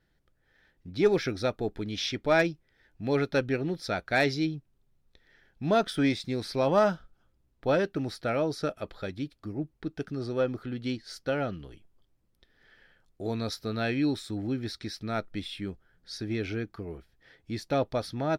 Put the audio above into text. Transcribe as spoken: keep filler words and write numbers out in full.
Девушек за попу не щипай, может обернуться оказией. Макс уяснил слова, поэтому старался обходить группы так называемых людей стороной. Он остановился у вывески с надписью «Свежая кровь» и стал посматривать,